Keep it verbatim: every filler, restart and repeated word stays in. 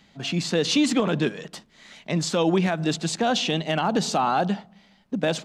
But she says she's going to do it. And so we have this discussion, and I decide the best